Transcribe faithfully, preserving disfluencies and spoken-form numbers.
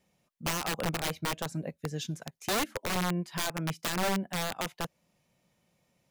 war auch im Bereich Mergers und Acquisitions aktiv und habe mich dann äh, auf das